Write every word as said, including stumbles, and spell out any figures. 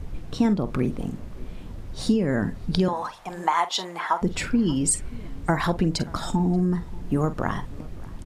candle breathing. Here, you'll imagine how the trees are helping to calm your breath.